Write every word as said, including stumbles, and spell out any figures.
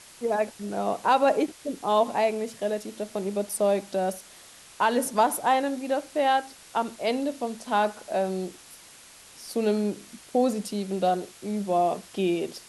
Ja, genau. Aber ich bin auch eigentlich relativ davon überzeugt, dass alles, was einem widerfährt, am Ende vom Tag ähm, zu einem Positiven dann übergeht.